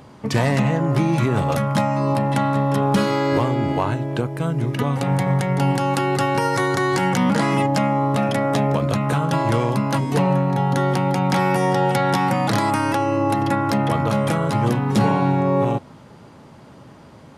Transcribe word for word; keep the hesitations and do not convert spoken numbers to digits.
Damn dear, one white duck on your wall, one duck on your wall, one duck on your wall.